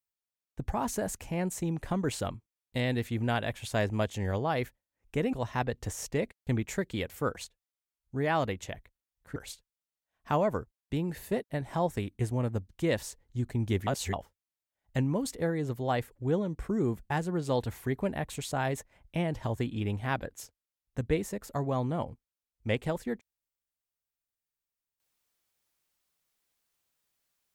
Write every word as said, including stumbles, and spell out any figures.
The process can seem cumbersome, and if you've not exercised much in your life, getting a habit to stick can be tricky at first. Reality check. First. However, being fit and healthy is one of the gifts you can give yourself, and most areas of life will improve as a result of frequent exercise and healthy eating habits. The basics are well known. Make healthier